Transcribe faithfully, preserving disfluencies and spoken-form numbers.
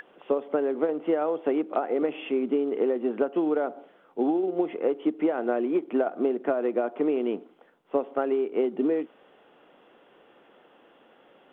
Sostna l-Gvern tiegħu se jibqa' imexxi din il-leġislatura u hu mhux qed jippjana li jitlaq mill-kariga kmieni. Sostna li d-dmir